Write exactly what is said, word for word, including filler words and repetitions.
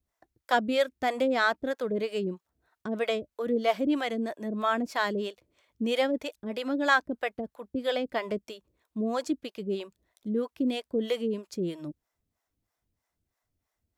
കബീർ തന്റെ യാത്ര തുടരുകയും അവിടെ ഒരു ലഹരിമരുന്ന് നിർമ്മാണശാലയിൽ നിരവധി അടിമകളാക്കപ്പെട്ട കുട്ടികളെ കണ്ടെത്തി മോചിപ്പിക്കുകയും ലൂക്കിനെ കൊല്ലുകയും ചെയ്യുന്നു.